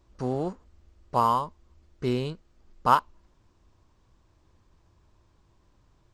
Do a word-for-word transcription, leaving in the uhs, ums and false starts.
不保平白